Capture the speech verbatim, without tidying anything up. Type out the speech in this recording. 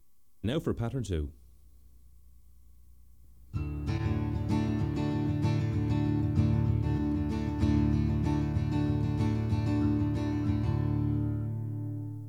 Now for pattern two.